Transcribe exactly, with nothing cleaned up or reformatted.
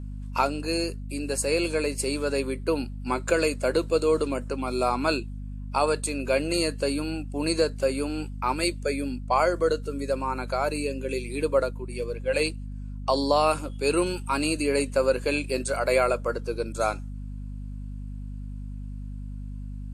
அங்கு இந்த செயல்களை செய்வதை விட்டும் மக்களை தடுப்பதோடு மட்டுமல்லாமல் அவற்றின் கண்ணியத்தையும் புனிதத்தையும் அமைப்பையும் பாழ்படுத்தும் விதமான காரியங்களில் ஈடுபடக்கூடியவர்களை அல்லாஹ் பெரும் அநீதி இழைத்தவர்கள் என்று அடையாளப்படுத்துகின்றான்.